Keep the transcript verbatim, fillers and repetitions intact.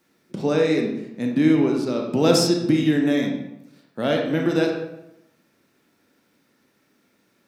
play and, and do was uh, "Blessed Be Your Name," right? Remember that?